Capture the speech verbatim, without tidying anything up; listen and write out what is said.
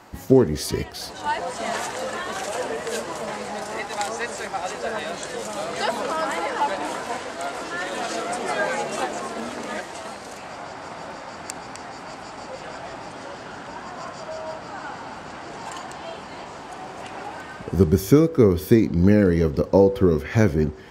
forty-six. The Basilica of Saint Mary of the Altar of Heaven